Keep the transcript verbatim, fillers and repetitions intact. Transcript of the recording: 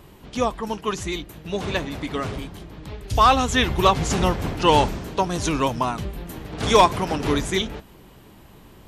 কিয় আক্ৰমণ কৰিছিল মহিলা শিল্পীগৰাকীক? পাল হাজিৰ গোলাপ হুছেইনৰ পুত্ৰ তমেজুৰ ৰহমান কিয় আক্ৰমণ কৰিছিল?